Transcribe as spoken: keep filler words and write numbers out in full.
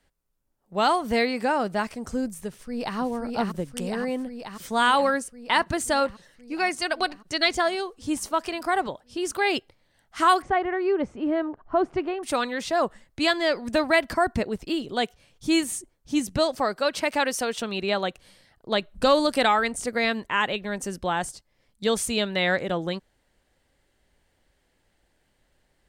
Well, there you go. That concludes the free hour free of app, the Garen app, Flowers app, episode. App, you guys, did what didn't I tell you? He's fucking incredible. He's great. How excited are you to see him host a game show on your show? Be on the the red carpet with E. Like, he's he's built for it. Go check out his social media. Like, like go look at our Instagram, at Ignorance is Blessed. You'll see him there. It'll link.